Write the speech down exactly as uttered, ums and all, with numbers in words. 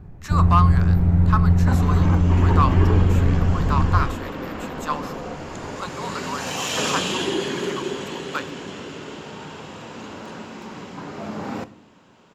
这帮人他们之所以回到中学、回到大学里面去教书，很多很多人都是看重这个工作本